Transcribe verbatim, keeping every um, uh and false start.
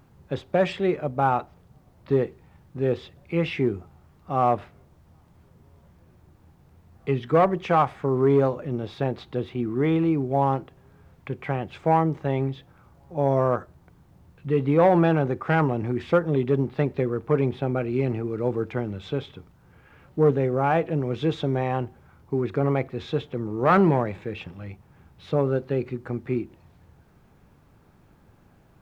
especially about the, this issue of, is Gorbachev for real in the sense, does he really want to transform things, or did the old men of the Kremlin, who certainly didn't think they were putting somebody in who would overturn the system, were they right, and was this a man who was going to make the system run more efficiently so that they could compete?